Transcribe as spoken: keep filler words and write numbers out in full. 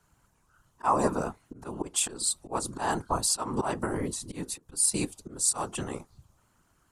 However, "The Witches" was banned by some libraries due to perceived misogyny.